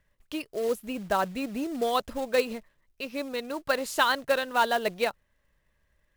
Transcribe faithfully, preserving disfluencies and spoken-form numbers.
ਕੀ ਉਸ ਦੀ ਦਾਦੀ ਦੀ ਮੌਤ ਹੋ ਗਈ ਹੈ। ਇਹ ਮੈਨੂੰ ਪਰੇਸ਼ਾਨ ਕਰਨ ਵਾਲਾ ਲੱਗਿਆ।